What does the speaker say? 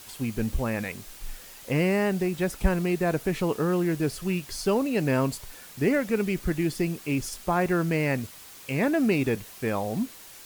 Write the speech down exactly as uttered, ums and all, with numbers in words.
we've been planning. And they just kind of made that official earlier this week. Sony announced they are going to be producing a Spider-Man animated film.